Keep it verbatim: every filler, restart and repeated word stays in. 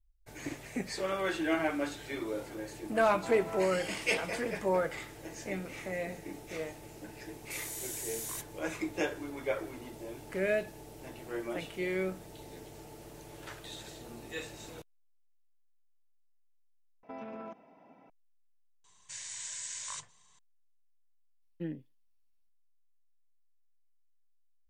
So in other words, you don't have much to do uh, for the next few months? No, I'm pretty bored. I'm pretty bored. Same, uh, yeah. Okay. Okay. Well, I think that we, we got what we need then. Good. Thank you very much. Thank you. Yes. Mm.